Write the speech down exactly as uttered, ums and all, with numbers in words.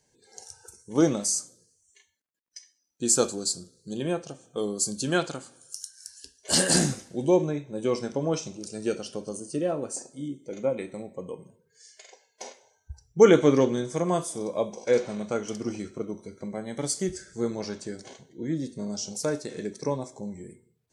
Вынос пятьдесят восемь миллиметров, э, сантиметров. Удобный, надежный помощник, если где-то что-то затерялось и так далее и тому подобное. Более подробную информацию об этом, а также других продуктах компании Proskit вы можете увидеть на нашем сайте электронов точка ком точка ю а.